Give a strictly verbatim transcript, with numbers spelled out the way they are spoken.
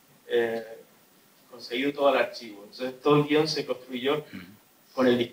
eh, conseguido todo el archivo. Entonces todo el guión se construyó con el